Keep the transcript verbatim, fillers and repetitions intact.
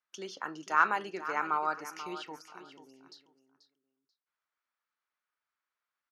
an die damalige Wehrmauer des Kirchhofs angelehnt.